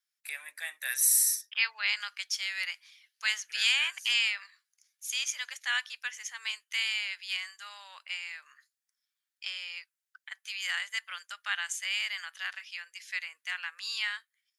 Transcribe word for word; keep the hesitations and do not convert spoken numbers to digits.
¿Qué me cuentas? Qué bueno, qué chévere. Pues bien, Gracias. eh, sí, sino que estaba aquí precisamente viendo em, eh, actividades de pronto para hacer en otra región diferente a la mía.